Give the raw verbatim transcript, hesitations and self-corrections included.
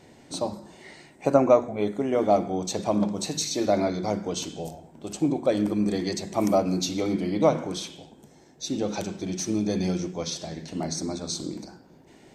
그래서 회담가국에 끌려가고 재판받고 채찍질 당하기도 할 것이고 또 총독과 임금들에게 재판받는 지경이 되기도 할 것이고 심지어 가족들이 죽는 데 내어줄 것이다 이렇게 말씀하셨습니다.